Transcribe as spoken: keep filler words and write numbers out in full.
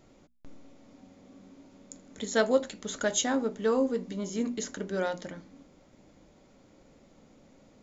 при заводке пускача выплевывает бензин из карбюратора